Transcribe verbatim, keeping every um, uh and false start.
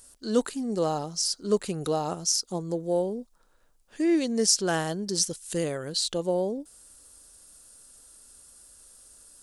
Looking glass, looking glass on the wall, who in this land is the fairest of all?